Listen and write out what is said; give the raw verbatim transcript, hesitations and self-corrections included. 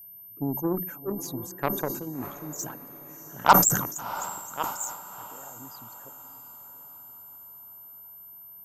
Gut und süß. Kartoffeln machen satt. Raps, raps, raps, raps.